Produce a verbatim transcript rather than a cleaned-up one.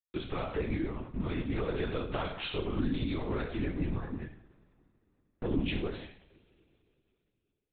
стратегию, но и делать это так, чтобы на нее обратили внимание. Получилось.